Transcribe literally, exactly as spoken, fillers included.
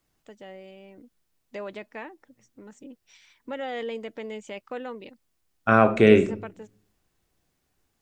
allá de, de Boyacá, creo que se llama así. Bueno, de la independencia de Colombia. Ah, ok. Entonces esa parte